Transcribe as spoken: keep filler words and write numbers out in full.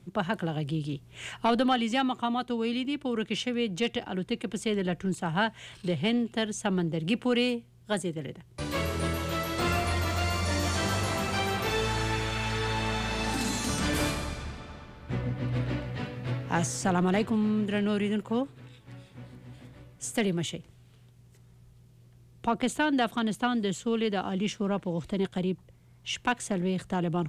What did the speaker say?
په حق لغږیږي او د مالیزیا مقاماتو ویلي دي په ورکه شوی جټ الوتکه په سید لټون ساحه د هند تر سمندرګي پورې غځېدلې ده. السلام علیکم درنو اوریدونکو، ستړي مشئ. پاکستان د افغانستان د سولې د عالی شورا په غوښتنې قریب شپږ څلوېښت طالبان